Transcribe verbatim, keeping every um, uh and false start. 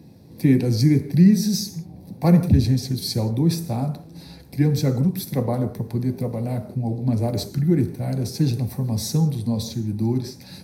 ter as diretrizes para a inteligência artificial do Estado. Criamos já grupos de trabalho para poder trabalhar com algumas áreas prioritárias, seja na formação dos nossos servidores,